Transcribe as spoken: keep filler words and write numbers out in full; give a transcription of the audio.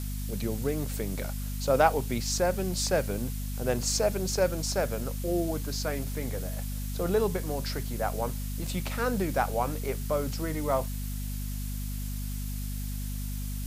with your ring finger. So that would be seven, seven, and then seven, seven, seven, all with the same finger there. So a little bit more tricky, that one. If you can do that one, it bodes really well